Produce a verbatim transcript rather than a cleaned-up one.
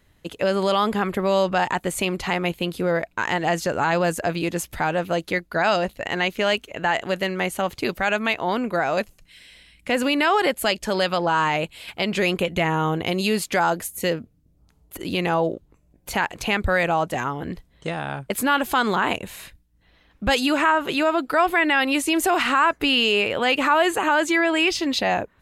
It was a little uncomfortable, but at the same time, I think you were, and as just, I was of you, just proud of like your growth. And I feel like that within myself too, proud of my own growth. Because we know what it's like to live a lie and drink it down and use drugs to, you know, ta- tamper it all down. Yeah. It's not a fun life. But you have you have a girlfriend now and you seem so happy. Like, how is how is your relationship?